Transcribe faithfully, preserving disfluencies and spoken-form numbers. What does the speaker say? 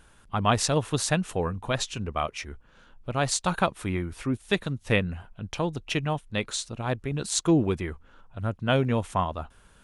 I myself was sent for and questioned about you, but I stuck up for you through thick and thin, and told the tchinovniks that I had been at school with you, and had known your father.